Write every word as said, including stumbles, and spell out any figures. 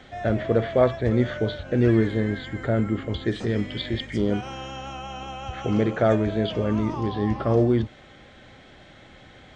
And for the fasting, if for any reasons you can't do from six A M to six P M for medical reasons or any reason, you can always